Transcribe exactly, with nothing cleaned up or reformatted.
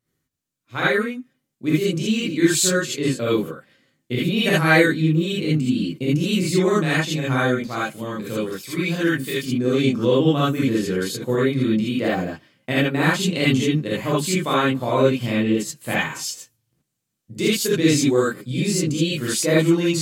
Hiring? With Indeed, your search is over. If you need to hire, you need Indeed. Indeed is your matching and hiring platform with over three hundred fifty million global monthly visitors, according to Indeed data, and a matching engine that helps you find quality candidates fast. Ditch the busy work. Use Indeed for scheduling,